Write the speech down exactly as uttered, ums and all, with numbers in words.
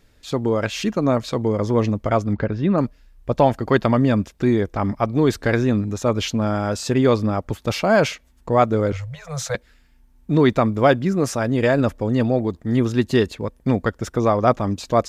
Все было рассчитано, все было разложено по разным корзинам. Потом в какой-то момент ты там одну из корзин достаточно серьезно опустошаешь, вкладываешь в бизнесы. Ну и там два бизнеса, они реально вполне могут не взлететь. Вот, ну, как ты сказал, да, там ситуация